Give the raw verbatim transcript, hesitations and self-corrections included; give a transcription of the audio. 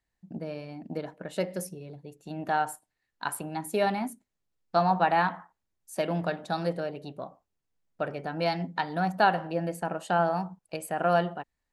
de, de los proyectos y de las distintas asignaciones, como para ser un colchón de todo el equipo. Porque también, al no estar bien desarrollado ese rol para